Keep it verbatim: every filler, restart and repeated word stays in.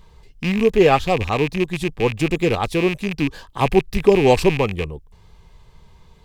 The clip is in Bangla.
ইউরোপে আসা ভারতীয় কিছু পর্যটকের আচরণ কিন্তু আপত্তিকর ও অসম্মানজনক।